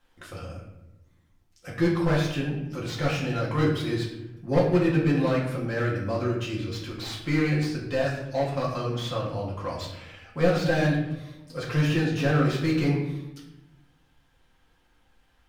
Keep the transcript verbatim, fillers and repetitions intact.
for her. A good question for discussion in our groups is, what would it have been like for Mary, the mother of Jesus, to experience the death of her own son on the cross? We understand, as Christians, generally speaking,